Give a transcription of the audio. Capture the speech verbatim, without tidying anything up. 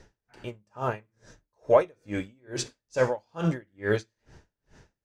in time, quite a few years, several hundred years,